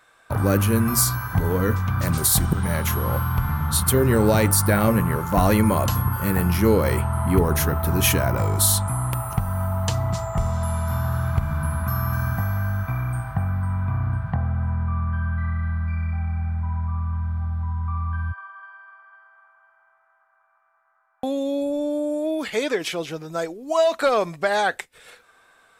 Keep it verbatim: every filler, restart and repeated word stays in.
legends, lore, and the supernatural. So turn your lights down and your volume up and enjoy your trip to the shadows. Oh, hey there, children of the night. Welcome back